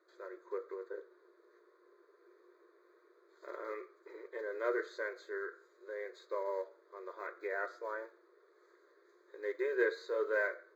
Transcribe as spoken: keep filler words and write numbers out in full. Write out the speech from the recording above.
It's not equipped with it. Um, and another sensor they install on the hot gas line. And they do this so that